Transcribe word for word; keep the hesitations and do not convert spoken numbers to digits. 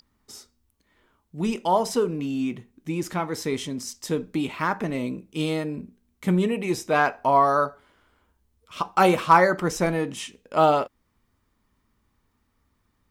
We also need these conversations to be happening in communities that are a higher percentage uh,